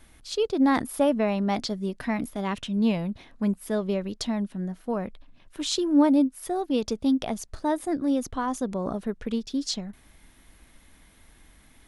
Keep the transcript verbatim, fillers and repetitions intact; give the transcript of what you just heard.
She did not say very much of the occurrence that afternoon when Sylvia returned from the fort, for she wanted Sylvia to think as pleasantly as possible of her pretty teacher.